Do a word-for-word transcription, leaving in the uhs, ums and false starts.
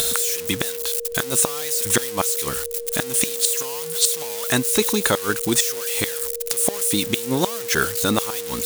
should be bent, and the thighs very muscular, and the feet strong, small, and thickly covered with short hair, the forefeet being larger than the hind ones.